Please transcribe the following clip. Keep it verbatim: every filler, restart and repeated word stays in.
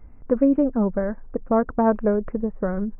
The reading over, the clerk bowed low to the throne,